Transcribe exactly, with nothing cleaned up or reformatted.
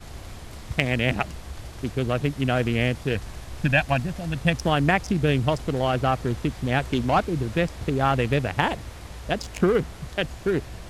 pan out, because I think you know the answer to that one. Just on the text line, Maxi being hospitalised after a six and out gig might be the best P R they've ever had. That's true. That's true.